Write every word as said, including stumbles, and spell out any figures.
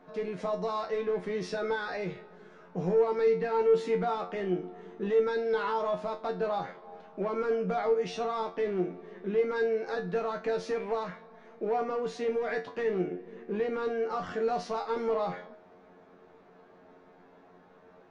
الفضائل في سمائه هو ميدان سباق لمن عرف قدره، ومنبع إشراق لمن أدرك سره، وموسم عتق لمن أخلص أمره.